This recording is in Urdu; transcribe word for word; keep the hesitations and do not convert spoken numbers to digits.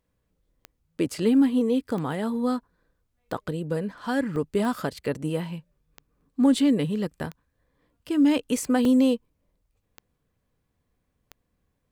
پچھلے مہینے کمایا ہوا تقریباً ہر روپیہ خرچ کر دیا ہے۔ مجھے نہیں لگتا کہ میں اس مہینے